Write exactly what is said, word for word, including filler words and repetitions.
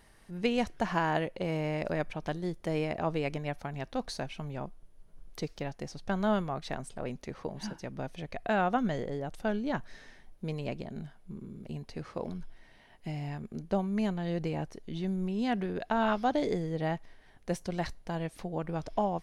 vet det här eh, och jag pratar lite av egen erfarenhet också eftersom jag tycker att det är så spännande med magkänsla och intuition ja. Så att jag börjar försöka öva mig i att följa min egen mm, intuition. Eh, de menar ju det att ju mer du övar dig i det desto lättare får du att av,